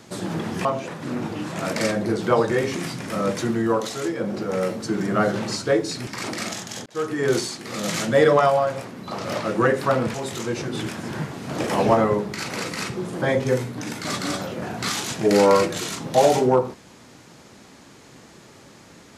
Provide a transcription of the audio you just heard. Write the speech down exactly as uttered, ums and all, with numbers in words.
And his delegation uh, to New York City and uh, to the United States. Turkey is uh, a NATO ally, uh, a great friend and host of issues. I want to thank him uh, for all the work